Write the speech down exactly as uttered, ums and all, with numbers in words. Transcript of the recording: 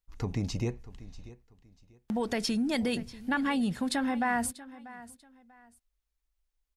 Thông tin chi tiết. Bộ Tài chính nhận định năm hai nghìn không trăm hai mươi ba